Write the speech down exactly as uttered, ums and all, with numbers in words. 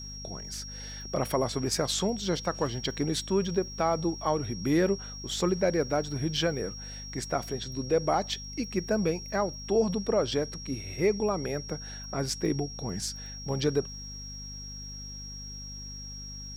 Coins. Para falar sobre esse assunto, já está com a gente aqui no estúdio o deputado Áureo Ribeiro, do Solidariedade do Rio de Janeiro, que está à frente do debate e que também é autor do projeto que regulamenta as stablecoins. Bom dia, deputado.